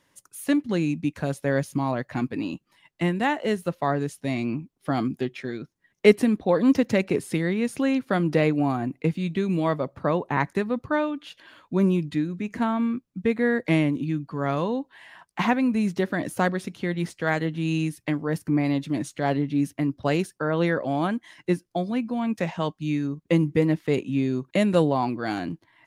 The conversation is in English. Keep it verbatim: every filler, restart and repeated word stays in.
simply because they're a smaller company. And that is the farthest thing from the truth. It's important to take it seriously from day one. If you do more of a proactive approach, when you do become bigger and you grow, having these different cybersecurity strategies and risk management strategies in place earlier on is only going to help you and benefit you in the long run.